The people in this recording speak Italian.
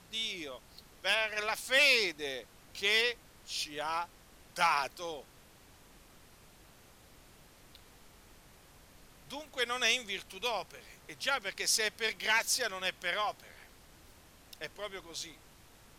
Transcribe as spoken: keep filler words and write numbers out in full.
Dio, per la fede che ci ha dato. Dunque non è in virtù d'opere, e già perché se è per grazia non è per opere, è proprio così.